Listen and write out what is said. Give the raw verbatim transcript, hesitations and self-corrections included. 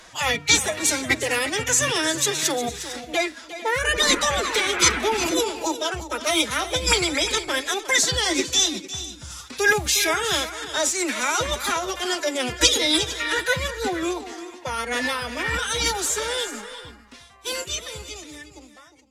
At isang-isang veteranong kasamahan sa show dahil para na ito mag-take boom o parang patay habang mini-make-upan ang personality. Tulog siya, as in hawak-hawak ka ng kanyang pili at kanyang ulo para naman maayusan. Hindi maintindihan kung bakit.